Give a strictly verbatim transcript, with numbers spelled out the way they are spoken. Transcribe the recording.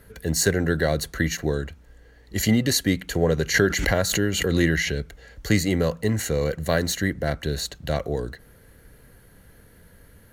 and sit under God's preached word. If you need to speak to one of the church pastors or leadership, please email info at vine street baptist dot org.